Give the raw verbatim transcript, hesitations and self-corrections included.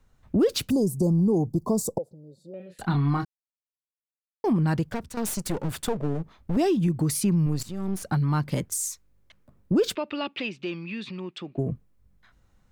which place them know because of museums and markets. Lome na the capital city of Togo, where you go see museums and markets. Which popular place them use know Togo?